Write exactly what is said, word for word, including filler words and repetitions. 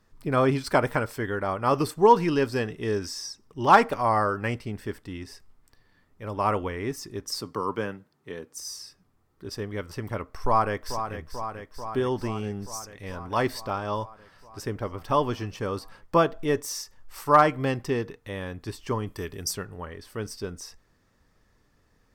you know, he's just got to kind of figure it out. Now, this world he lives in is like our nineteen fifties in a lot of ways. It's suburban. It's the same. You have the same kind of products, products, products buildings, products, and products, lifestyle. Products, products, the same type of television shows, but it's fragmented and disjointed in certain ways. For instance,